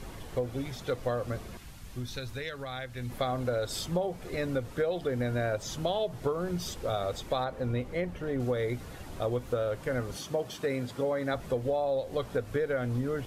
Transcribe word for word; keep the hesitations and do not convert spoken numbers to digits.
Police Department, who says they arrived and found uh, smoke in the building and a small burn uh, spot in the entryway uh, with the kind of smoke stains going up the wall. It looked a bit unusual.